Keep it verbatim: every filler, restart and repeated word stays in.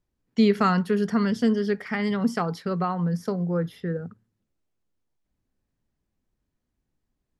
地方，就是他们甚至是开那种小车把我们送过去的。